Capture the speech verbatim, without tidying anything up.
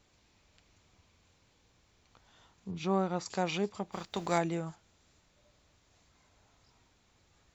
джой расскажи про португалию